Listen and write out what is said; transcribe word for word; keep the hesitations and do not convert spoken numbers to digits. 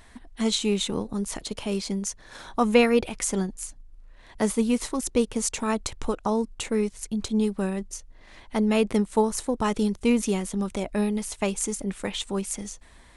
as usual on such occasions, of varied excellence, as the youthful speakers tried to put old truths into new words, and made them forceful by the enthusiasm of their earnest faces and fresh voices.